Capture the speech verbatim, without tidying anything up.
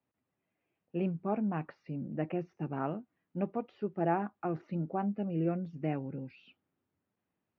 L'import màxim d'aquest aval no pot superar els cinquanta milions d'euros.